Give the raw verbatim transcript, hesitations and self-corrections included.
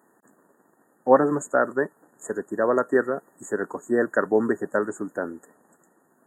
Horas más tarde, se retiraba la tierra y se recogía el carbón vegetal resultante.